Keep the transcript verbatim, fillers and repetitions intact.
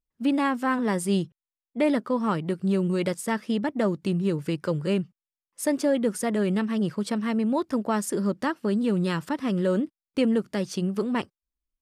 Vinavang là gì? Đây là câu hỏi được nhiều người đặt ra khi bắt đầu tìm hiểu về cổng game. Sân chơi được ra đời năm hai nghìn không trăm hai mươi mốt thông qua sự hợp tác với nhiều nhà phát hành lớn, tiềm lực tài chính vững mạnh.